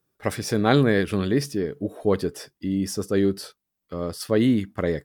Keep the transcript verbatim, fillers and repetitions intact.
профессиональные журналисты уходят и создают э, свои проекты.